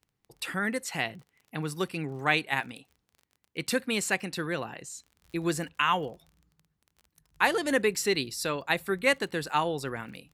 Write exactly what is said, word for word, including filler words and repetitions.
turned its head and was looking right at me. It took me a second to realize it was an owl. I live in a big city, so I forget that there's owls around me.